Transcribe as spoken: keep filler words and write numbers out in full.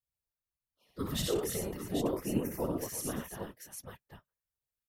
De förstod sig inte på kvinnfolks smärta. smärta.